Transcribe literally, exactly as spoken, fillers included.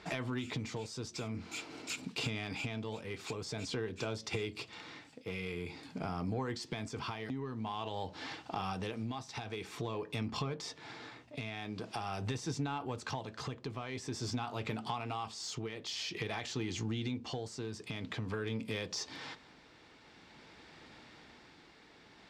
every control system can handle a flow sensor. It does take a uh, more expensive, higher, newer model uh, that it must have a flow input. And uh, this is not what's called a click device. This is not like an on and off switch. It actually is reading pulses and converting it